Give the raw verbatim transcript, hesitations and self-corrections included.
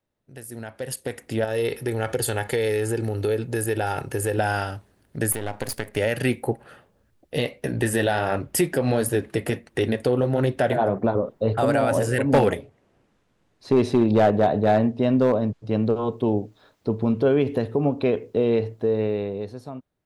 desde una perspectiva de, de una persona que ve desde el mundo, del- desde la, desde la, desde la perspectiva de rico, eh, desde la, sí, como desde de que tiene todo lo monetario, Claro, claro, es ahora vas como, a es ser como, pobre. sí, sí, ya, ya, ya entiendo, entiendo tu, tu punto de vista. Es como que este, ese